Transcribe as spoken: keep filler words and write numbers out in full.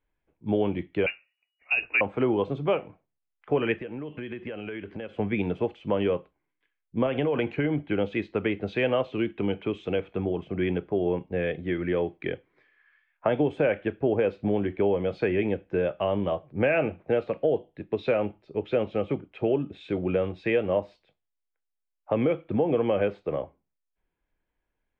månlycka. Man förlorar sen så börjar kolla lite grann. Nu låter det lite grann löjligt när som vinner så ofta som man gör att marginalen krympte ju den sista biten senast. Så ryckte man ju tussen efter mål som du är inne på eh, Julia. Och eh, han går säkert på häst månlycka år, men jag säger inget eh, annat. Men till nästan åttio procent och sen så jag såg tolv solen senast. Han mötte många av de här hästarna.